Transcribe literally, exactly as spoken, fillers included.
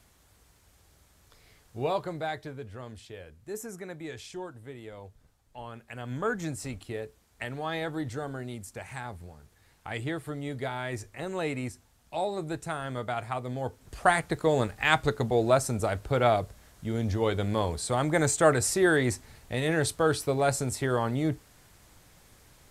Welcome back to the Drum Shed. This is going to be a short video on an emergency kit and why every drummer needs to have one. I hear from you guys and ladies all of the time about how the more practical and applicable lessons I put up you enjoy the most. So I'm going to start a series and intersperse the lessons here on YouTube.